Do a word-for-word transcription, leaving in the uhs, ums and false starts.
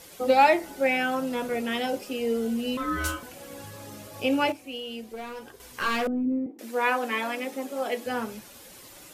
Guard Brown, number nine oh two, New N Y C, brown eyeliner, brow and eyeliner pencil. It's um